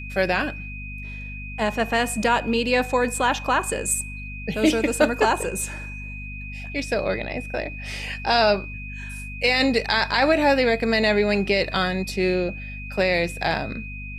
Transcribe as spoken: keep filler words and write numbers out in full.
for that? ffs.media forward slash classes. Those are the summer classes. You're so organized, Claire. Um, and I, I would highly recommend everyone get onto Claire's um,